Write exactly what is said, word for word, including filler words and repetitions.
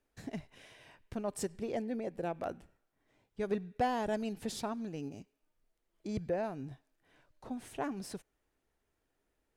på något sätt bli ännu mer drabbad. Jag vill bära min församling i bön. Kom fram så